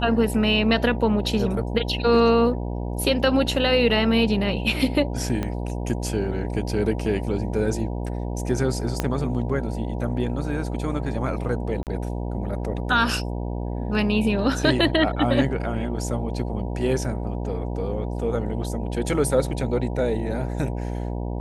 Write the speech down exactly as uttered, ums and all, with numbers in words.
Aranjuez me, me atrapó Te muchísimo. De atrapó. Qué, hecho, siento mucho la vibra de Medellín ahí. sí, qué, qué chévere, qué chévere que, que lo sientas así. Es que esos, esos temas son muy buenos. Y, y también, no sé si has escuchado uno que se llama Red Velvet, como la torta. Ah, buenísimo. Sí, a, a mí, me gu- a mí me gusta mucho cómo empiezan, ¿no? Todo, todo, todo también me gusta mucho. De hecho, lo estaba escuchando ahorita de ida